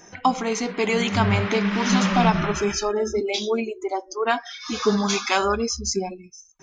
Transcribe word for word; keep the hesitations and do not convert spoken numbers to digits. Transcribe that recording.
Ofrece periódicamente cursos para profesores de lengua y literatura y comunicadores sociales.